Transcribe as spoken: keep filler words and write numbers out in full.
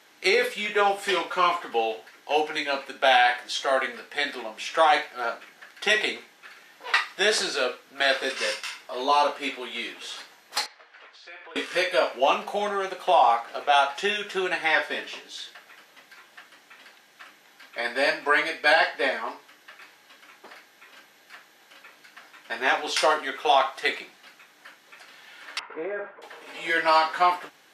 If you don't feel comfortable opening up the back and starting the pendulum strike uh, ticking, this is a method that a lot of people use. Simply pick up one corner of the clock about two, two and a half inches, and then bring it back down, and that will start your clock ticking. If you're not comfortable